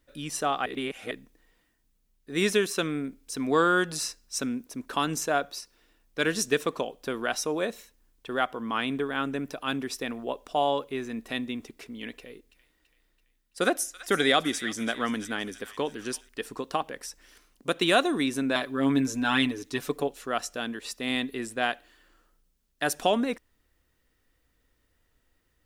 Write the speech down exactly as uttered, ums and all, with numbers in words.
Isa ay had. These are some some words, some some concepts that are just difficult to wrestle with, to wrap our mind around them, to understand what Paul is intending to communicate. So that's sort of the obvious reason that Romans nine is difficult. They're just difficult topics. But the other reason that Romans nine is difficult for us to understand is that as Paul makes